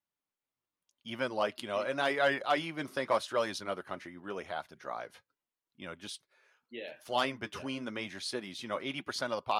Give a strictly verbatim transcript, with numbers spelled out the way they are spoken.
Even like, you know, and I, I, I even think Australia is another country you really have to drive. You know, just yeah. flying between yeah. the major cities. You know, eighty percent of the po-